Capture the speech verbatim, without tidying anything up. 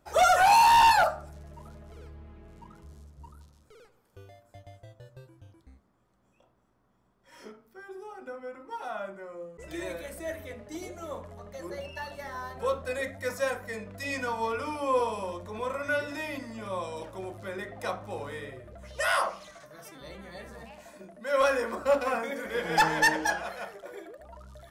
Perdóname, hermano. Tiene que ser argentino, aunque sea italiano. Vos tenés que ser argentino, boludo. Como Ronaldinho, como Pelé Capoe. ¡No! ¿Brasileño ese? Me vale madre.